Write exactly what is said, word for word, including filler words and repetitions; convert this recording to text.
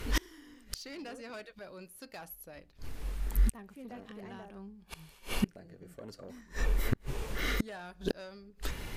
Schön, dass ihr heute bei uns zu Gast seid. Danke für die Einladung. Danke, wir freuen uns auch. Ja, ähm,